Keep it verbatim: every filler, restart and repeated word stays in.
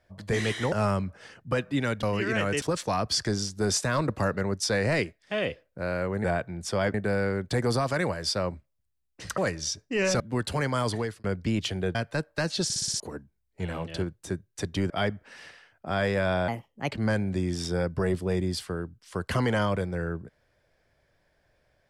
They make no, um, but you know, oh, you know, right. it's flip flops because the sound department would say, "Hey, hey, uh, we need that," and so I need to take those off anyway. So, anyways, yeah. So we're twenty miles away from a beach, and to, that that that's just awkward, you know, yeah. to to to do that. I I uh, I commend these uh, brave ladies for for coming out and they're.